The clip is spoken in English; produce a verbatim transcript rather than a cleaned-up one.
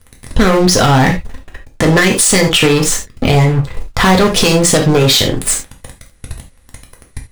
poems are The Night Sentries and Tidal Kings of Nations.